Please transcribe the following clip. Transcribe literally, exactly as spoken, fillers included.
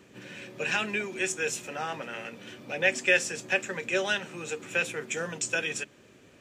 But how new is this phenomenon? My next guest is Petra McGillen, who is a professor of German studies at